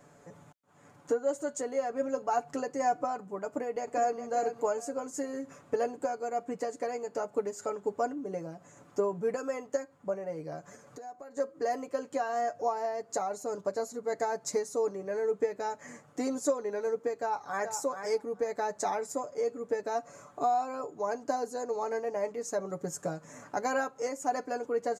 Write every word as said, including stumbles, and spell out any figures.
तो दोस्तों चलिए अभी हम लोग बात कर लेते हैं यहाँ पर वोडाफोन आइडिया के अंदर कौन से कौन से प्लान का अगर आप रिचार्ज करेंगे तो आपको डिस्काउंट कूपन मिलेगा। तो वीडियो में एंड तक बने रहेगा। तो यहाँ पर जो प्लान निकल के आया है वो आया है चार सौ उनपचास रुपये का, छः सौ निन्यानवे रुपये का, तीन सौ निन्यानवे रुपये का, आठ सौ एक रुपये का, चार सौ एक रुपये का और one thousand one hundred ninety seven rupees का। अगर आप एक सारे प्लान को रिचार्ज